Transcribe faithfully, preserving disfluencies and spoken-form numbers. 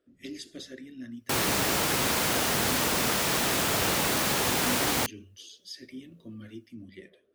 Ells passarien la nit junts, serien com marit i muller.